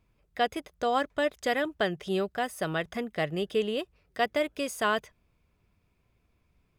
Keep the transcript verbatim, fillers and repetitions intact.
कथित तौर पर चरमपंथियों का समर्थन करने के लिए कतर के साथ